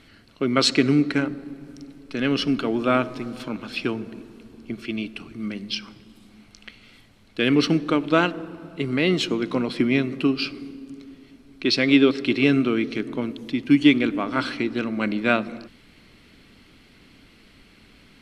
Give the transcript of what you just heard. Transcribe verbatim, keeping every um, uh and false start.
Hoy más que nunca tenemos un caudal de información infinito, inmenso. Tenemos un caudal inmenso de conocimientos que se han ido adquiriendo y que constituyen el bagaje de la humanidad.